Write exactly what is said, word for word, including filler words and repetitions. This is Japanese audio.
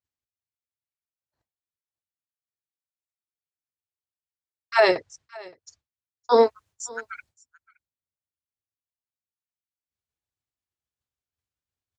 はい。はい。うん。うん。